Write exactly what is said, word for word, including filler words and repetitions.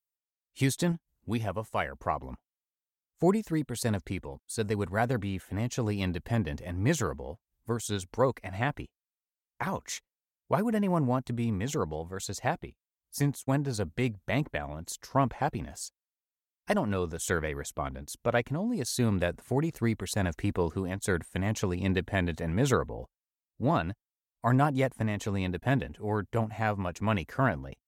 Houston, we have a fire problem. forty-three percent of people said they would rather be financially independent and miserable versus broke and happy. Ouch! Why would anyone want to be miserable versus happy? Since when does a big bank balance trump happiness? I don't know the survey respondents, but I can only assume that forty-three percent of people who answered financially independent and miserable, one, are not yet financially independent or don't have much money currently,